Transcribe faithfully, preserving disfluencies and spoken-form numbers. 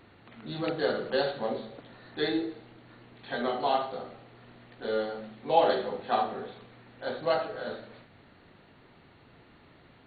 Even they are the best ones, they cannot master the knowledge of calculus as much as